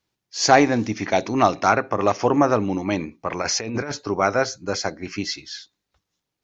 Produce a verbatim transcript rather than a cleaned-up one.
S'ha identificat un altar per la forma del monument per les cendres trobades de sacrificis.